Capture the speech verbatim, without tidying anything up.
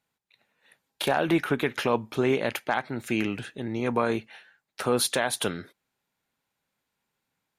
Caldy Cricket Club play at Patten Field in nearby Thurstaston.